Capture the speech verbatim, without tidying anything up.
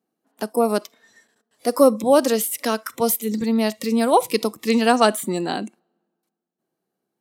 такой вот, такой бодрость, как после, например, тренировки, только тренироваться не надо.